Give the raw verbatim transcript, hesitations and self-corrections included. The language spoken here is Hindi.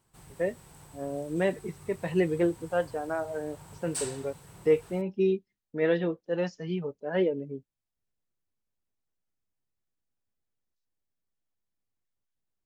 ठीक है। अ, मैं इसके पहले विकल्प के साथ जाना अ, पसंद करूंगा। देखते हैं कि मेरा जो उत्तर है सही होता है या नहीं।